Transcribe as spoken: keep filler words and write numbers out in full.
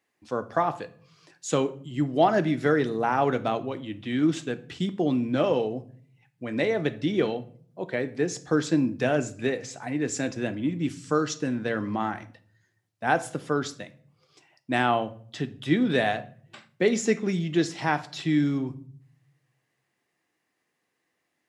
for a profit. So you want to be very loud about what you do so that people know when they have a deal, okay, this person does this. I need to send it to them. You need to be first in their mind. That's the first thing. Now, to do that, basically you just have to